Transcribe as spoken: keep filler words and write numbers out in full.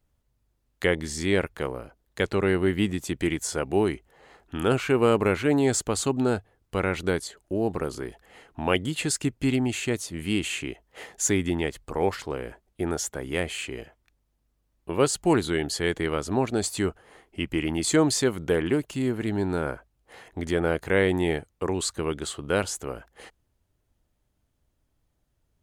Как зеркало, которое вы видите перед собой, наше воображение способно порождать образы, магически перемещать вещи, соединять прошлое и настоящее. Воспользуемся этой возможностью и перенесемся в далекие времена, где на окраине русского государства